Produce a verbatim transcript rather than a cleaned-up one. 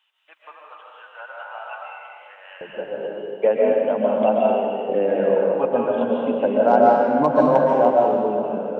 gaadiidka ama waddanka socodkiisa yaraana nimankan waqtigaas